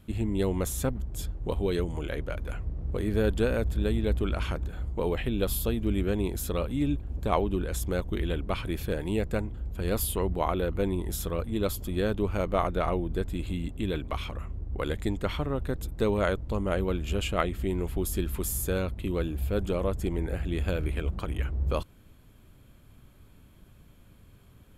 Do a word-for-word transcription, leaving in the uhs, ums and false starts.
يوم السبت وهو يوم العبادة. وإذا جاءت ليلة الأحد وأحل الصيد لبني إسرائيل تعود الأسماك إلى البحر ثانية، فيصعب على بني إسرائيل اصطيادها بعد عودته إلى البحر. ولكن تحركت دواعي الطمع والجشع في نفوس الفساق والفجرة من أهل هذه القرية،